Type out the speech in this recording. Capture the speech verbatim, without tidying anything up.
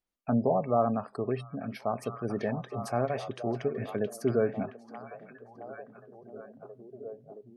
An Bord waren nach Gerüchten ein schwarzer Präsident und zahlreiche tote und verletzte Söldner.